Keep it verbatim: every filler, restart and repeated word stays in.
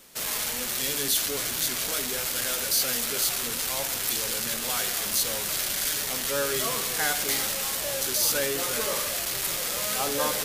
And in sport that you play, you have to have that same discipline off the field and in life. And so I'm very happy to say that I love